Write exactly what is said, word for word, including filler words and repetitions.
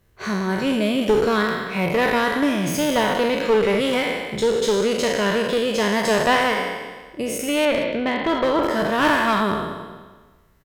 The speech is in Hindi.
हमारी नई दुकान हैदराबाद में ऐसे इलाके में खुल रही है जो चोरी चकारी के लिए जाना जाता है, इसलिए मैं तो बहुत घबरा रहा हूँ।